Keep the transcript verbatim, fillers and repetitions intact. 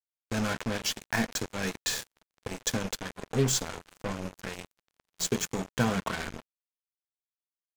then I can actually activate the turntable also from the switchboard diagram.